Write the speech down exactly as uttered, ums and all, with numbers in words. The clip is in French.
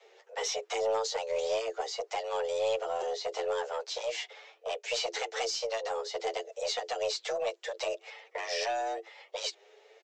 Ben, c'est tellement singulier, quoi. C'est tellement libre, c'est tellement inventif, et puis c'est très précis dedans. C'est-à-dire qu'ils s'autorisent tout, mais tout est le jeu, l'histoire.